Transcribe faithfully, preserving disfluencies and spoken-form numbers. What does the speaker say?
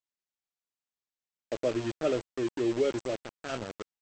Father, you tell us that your word is like a hammer that